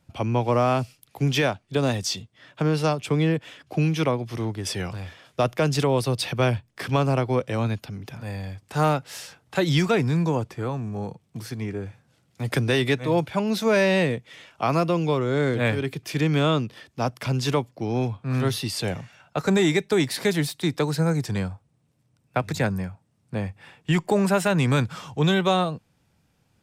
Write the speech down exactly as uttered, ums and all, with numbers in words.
밥 먹어라 공주야 일어나야지 하면서 종일 공주라고 부르고 계세요. 네. 낯간지러워서 제발 그만하라고 애원했답니다. 네, 다, 다 이유가 있는 것 같아요. 뭐 무슨 일을. 네, 근데 이게 네. 또 평소에 안 하던 거를 네. 또 이렇게 들으면 낯간지럽고 음. 그럴 수 있어요. 아 근데 이게 또 익숙해질 수도 있다고 생각이 드네요. 나쁘지 않네요. 네, 육공사사님은 오늘 방